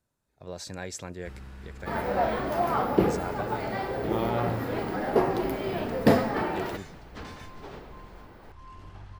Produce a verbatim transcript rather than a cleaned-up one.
A vlastne na Islande, jak, jak taká zábava.